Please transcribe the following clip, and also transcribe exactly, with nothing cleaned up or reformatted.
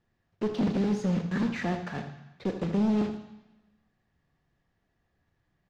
We can use an eye tracker to eliminate